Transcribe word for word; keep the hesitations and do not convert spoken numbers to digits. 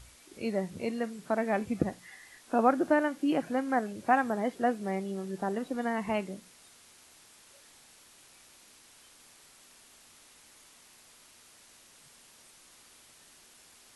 ايه ده، ايه اللي بنتفرج عليه ده؟ فبرضه فعلا في افلام مل... فعلا ملهاش لازمه، يعني ما بنتعلمش منها حاجه.